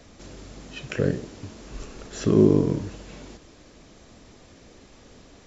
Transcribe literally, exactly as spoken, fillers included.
should try it so